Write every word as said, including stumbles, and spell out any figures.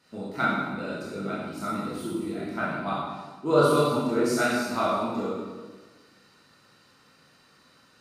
我看盘的这个软体上面的数据来看的话，如果说从九月三十号从九